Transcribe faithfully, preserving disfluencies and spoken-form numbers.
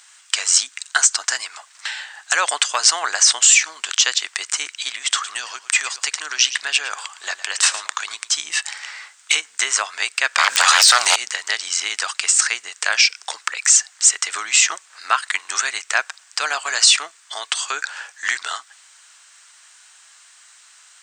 quasi instantanément. Alors en trois ans, l'ascension de ChatGPT illustre une rupture technologique majeure. La plateforme cognitive est désormais capable de raisonner, d'analyser et d'orchestrer des tâches complexes. Cette évolution marque une nouvelle étape dans la relation entre l'humain